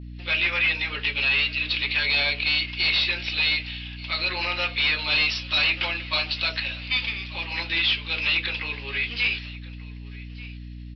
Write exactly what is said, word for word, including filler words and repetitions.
पहली बार इन्नी वड्डी बनाई जिस लिखा गया कि एशियंस लिए अगर उन्हों का पी एम आई सताई पॉइंट पांच तक है और उन्होंने शुगर नहीं कंट्रोल हो रही